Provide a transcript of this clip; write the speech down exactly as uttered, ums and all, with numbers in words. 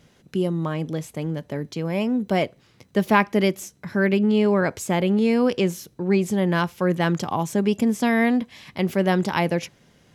be a mindless thing that they're doing, but the fact that it's hurting you or upsetting you is reason enough for them to also be concerned and for them to either